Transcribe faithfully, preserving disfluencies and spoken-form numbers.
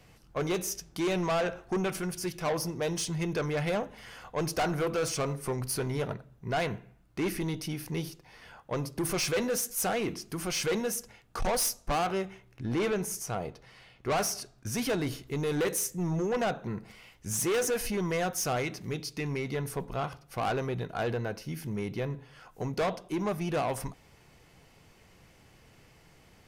Und jetzt gehen mal hundertfünfzigtausend Menschen hinter mir her und dann wird das schon funktionieren. Nein, definitiv nicht. Und du verschwendest Zeit, du verschwendest kostbare Lebenszeit. Du hast sicherlich in den letzten Monaten sehr, sehr viel mehr Zeit mit den Medien verbracht, vor allem mit den alternativen Medien, um dort immer wieder auf dem